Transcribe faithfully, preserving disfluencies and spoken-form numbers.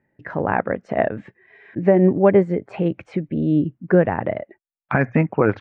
collaborative, then what does it take to be good at it? I think what it's